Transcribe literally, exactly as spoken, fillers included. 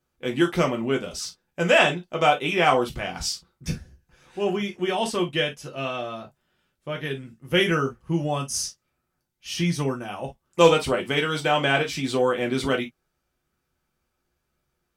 and you're coming with us. And then about eight hours pass. Well, we, we also get uh, fucking Vader, who wants Shizor now. Oh, that's right. Vader is now mad at Shizor and is ready.